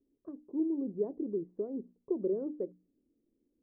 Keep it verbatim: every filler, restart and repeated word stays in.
acúmulo de atribuições, cobrança,